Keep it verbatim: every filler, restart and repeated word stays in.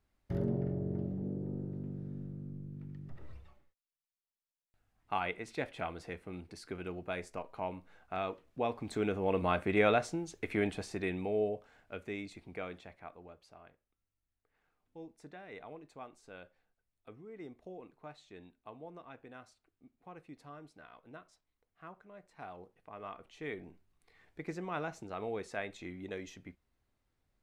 Hi, it's Jeff Chalmers here from discover double bass dot com. Uh, welcome to another one of my video lessons. If you're interested in more of these, you can go and check out the website. Well, today I wanted to answer a really important question, and one that I've been asked quite a few times now, and that's how can I tell if I'm out of tune? Because in my lessons I'm always saying to you, you know, you should be